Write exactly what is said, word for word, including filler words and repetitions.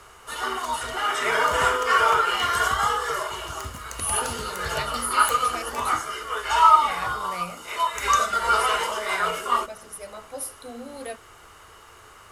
Postura